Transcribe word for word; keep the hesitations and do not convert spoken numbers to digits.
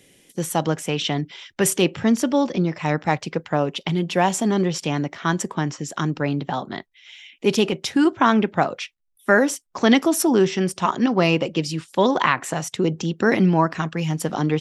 the subluxation, but stay principled in your chiropractic approach and address and understand the consequences on brain development. They take a two-pronged approach. First, clinical solutions taught in a way that gives you full access to a deeper and more comprehensive understanding